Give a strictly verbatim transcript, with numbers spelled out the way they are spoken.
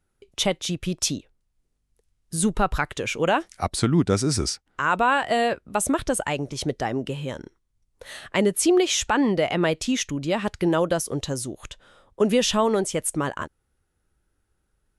ChatGPT. Super praktisch, oder? Absolut, das ist es. Aber äh, was macht das eigentlich mit deinem Gehirn? Eine ziemlich spannende M I T-Studie hat genau das untersucht. Und wir schauen uns jetzt mal an.